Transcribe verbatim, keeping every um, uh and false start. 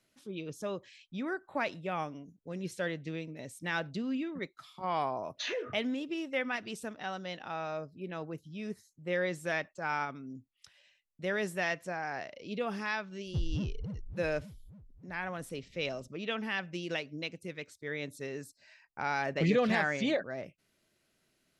for you. So you were quite young when you started doing this. Now, do you recall, and maybe there might be some element of, you know, with youth, there is that, um, there is that, uh, you don't have the, the, I don't want to say fails, but you don't have the like negative experiences uh, that well, you don't carrying, have fear, right?